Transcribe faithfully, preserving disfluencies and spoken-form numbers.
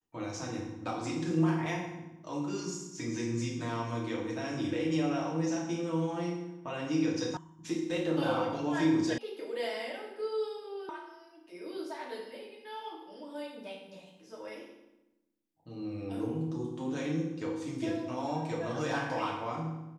gọi là sao nhỉ, đạo diễn thương mại á, ông cứ rình rình dịp nào mà kiểu người ta nghỉ lễ nhiều là ông ấy ra phim thôi, hoặc là như kiểu Trấn Thành Tết năm nào Ừ cũng nhưng có phim mà của Trấn. cái chủ đề nó cứ quanh kiểu gia đình ấy, nó cũng hơi nhạt nhạt rồi ấy. Ừ, Ừ đúng, tôi tôi thấy kiểu phim Việt nó kiểu nó hơi an toàn quá.